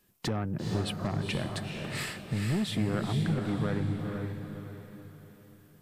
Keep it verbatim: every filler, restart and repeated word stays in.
done this project. And this year, I'm going to be writing